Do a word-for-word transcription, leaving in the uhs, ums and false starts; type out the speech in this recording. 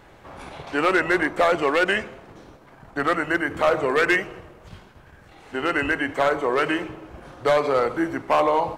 They know they lay the tithes already. They know they lay the tithes already. They know they lay the tithes already. That's uh, this is the parlor.